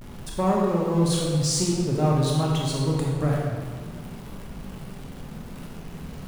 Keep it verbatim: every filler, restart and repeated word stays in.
Spargo arose from his seat without as much as a look at Breton.